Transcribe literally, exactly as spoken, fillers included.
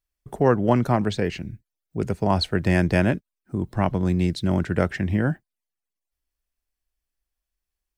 record one conversation with the philosopher Dan Dennett, who probably needs no introduction here.